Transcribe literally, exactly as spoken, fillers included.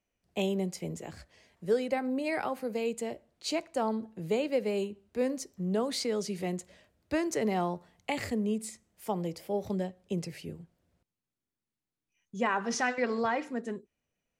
eenentwintig. Wil je daar meer over weten? Check dan w w w punt no sales event punt n l en geniet van dit volgende interview. Ja, we zijn weer live met een